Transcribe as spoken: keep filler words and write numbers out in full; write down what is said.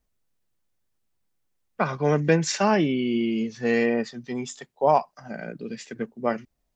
Ah, come ben sai, se, se veniste qua, eh, dovreste preoccuparvi